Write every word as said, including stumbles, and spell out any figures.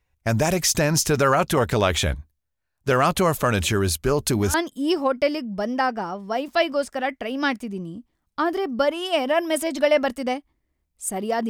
And that extends to their outdoor collection. Their outdoor furniture is built to with- ನಾನ್ ಈ ಹೋಟೆಲಿಗ್ ಬಂದಾಗ ವೈಫೈಗೋಸ್ಕರ try ಮಾಡ್ತಿದೀನಿ, ಆದ್ರೆ ಬರೀ ಎರರ್ ಮೆಸೇಜ್‌ಗಳೇ ಬರ್ತಿದೆ. ಸರಿಯಾದ